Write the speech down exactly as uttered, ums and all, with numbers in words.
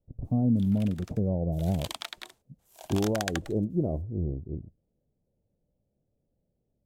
time and money to clear all that out. Right, and you know,